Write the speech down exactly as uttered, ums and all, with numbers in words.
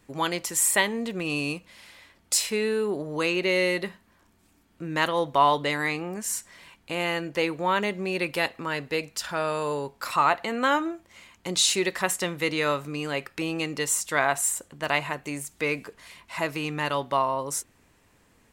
wanted to send me two weighted metal ball bearings, and they wanted me to get my big toe caught in them and shoot a custom video of me like being in distress that I had these big heavy metal balls.